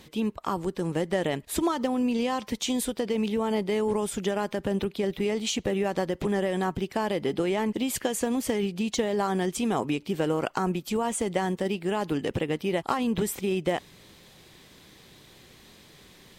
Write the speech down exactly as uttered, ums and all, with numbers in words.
timp avut în vedere. Suma de un miliard cinci sute de milioane de euro sugerată pentru cheltuieli și perioada de punere în aplicare de doi ani riscă să nu se ridice la înălțimea obiectivelor ambițioase de a întări gradul de pregătire a industriei de